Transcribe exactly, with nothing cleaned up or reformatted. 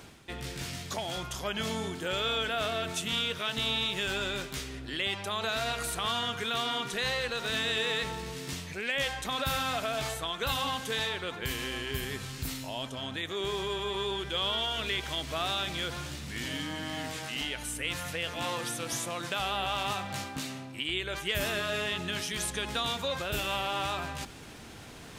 Contre nous de la tyrannie, l'étendard sanglant élevé, l'étendard sanglant élevé. Entendez-vous dans les campagnes mugir ces féroces soldats? Ils viennent jusque dans vos bras.